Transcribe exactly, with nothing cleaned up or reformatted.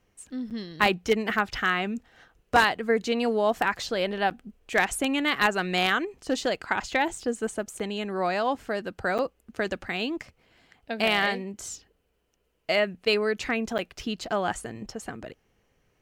Mm-hmm. I didn't have time. But Virginia Woolf actually ended up dressing in it as a man. So she like cross-dressed as the Subsinian royal for the pro for the prank. Okay. And uh, they were trying to like teach a lesson to somebody.